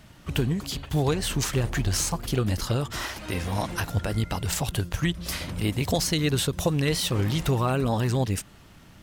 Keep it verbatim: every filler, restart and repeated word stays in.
soutenu qui pourrait souffler à plus de cent kilomètres heure, des vents accompagnés par de fortes pluies. Il est déconseillé de se promener sur le littoral en raison des